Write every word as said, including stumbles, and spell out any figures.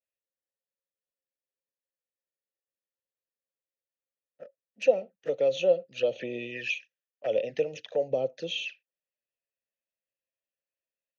Já, por acaso já. Já fiz olha, em termos de combates